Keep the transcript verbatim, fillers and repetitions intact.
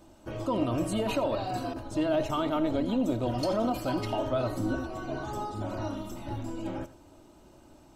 更能接受哎。接下来尝一尝这个鹰嘴豆磨成的粉炒出来的糊。